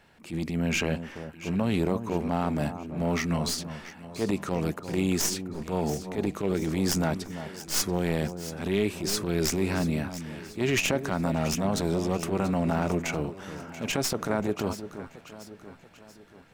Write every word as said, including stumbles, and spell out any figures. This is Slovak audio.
Keď vidíme, že v mnohých rokoch máme možnosť kedykoľvek prísť k Bohu, kedykoľvek vyznať svoje hriechy, svoje zlyhania. Ježiš čaká na nás naozaj so zatvorenou náručou. A častokrát je to